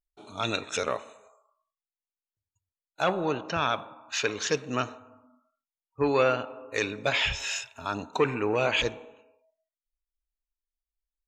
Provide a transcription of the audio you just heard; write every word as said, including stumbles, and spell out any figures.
عن القراءة. أول تعب في الخدمة هو البحث عن كل واحد